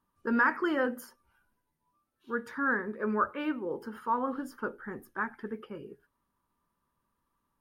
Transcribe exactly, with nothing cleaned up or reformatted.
The MacLeods returned and were able to follow his footprints back to the cave.